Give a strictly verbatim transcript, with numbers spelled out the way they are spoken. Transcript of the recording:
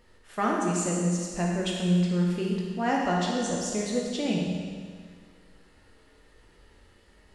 Phronsie, said Missus Pepper, springing to her feet. Why, I thought she was upstairs with Jane.